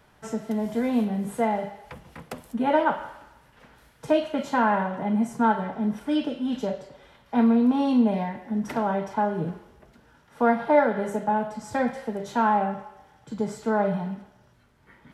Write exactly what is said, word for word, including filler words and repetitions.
Joseph in a dream and said, "Get up, take the child and his mother and flee to Egypt and remain there until I tell you. For Herod is about to search for the child to destroy him."